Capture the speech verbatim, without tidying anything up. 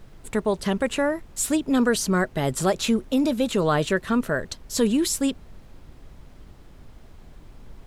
comfortable temperature? Sleep Number smart beds let you individualize your comfort, so you sleep